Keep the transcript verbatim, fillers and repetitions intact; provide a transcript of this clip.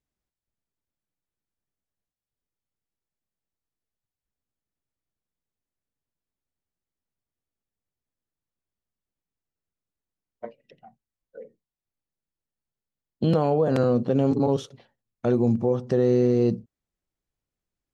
No, bueno, no tenemos algún postre